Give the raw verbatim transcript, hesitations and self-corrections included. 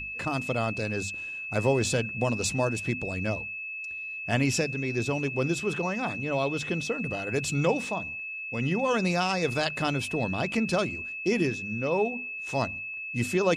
confidant and is, I've always said, one of the smartest people I know. And he said to me, there's only, when this was going on, you know, I was concerned about it. It's no fun. When you are in the eye of that kind of storm, I can tell you, it is no fun. You feel like